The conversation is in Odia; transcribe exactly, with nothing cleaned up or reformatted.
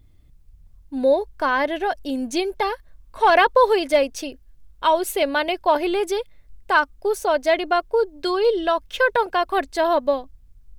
ମୋ କାର୍‌ର ଇଞ୍ଜିନ୍‌ଟା ଖରାପ ହୋଇଯାଇଛି, ଆଉ ସେମାନେ କହିଲେ ଯେ ତା'କୁ ସଜାଡ଼ିବାକୁ ଦୁଇ ଲକ୍ଷ ଟଙ୍କା ଖର୍ଚ୍ଚ ହବ ।